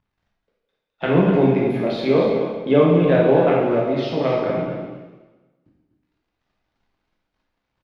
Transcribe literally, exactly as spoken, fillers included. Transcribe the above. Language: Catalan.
En un punt d'inflació hi ha un mirador en voladís sobre el camí.